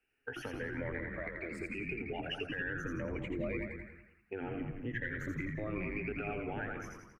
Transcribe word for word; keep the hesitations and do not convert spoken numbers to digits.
or Sunday morning practice, if you can watch the parents and know what you like, you know, you train some people and maybe the dog whines.